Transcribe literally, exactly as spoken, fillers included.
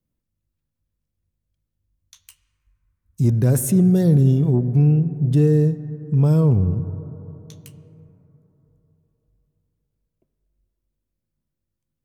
Ìdásí mẹ́rin ogún jẹ́ márùn-ún.